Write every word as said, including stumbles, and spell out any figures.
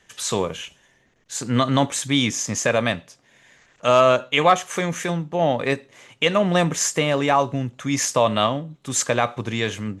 pessoas. Se- Não, não percebi isso, sinceramente. Uh, eu acho que foi um filme bom. Eu, eu não me lembro se tem ali algum twist ou não. Tu se calhar poderias me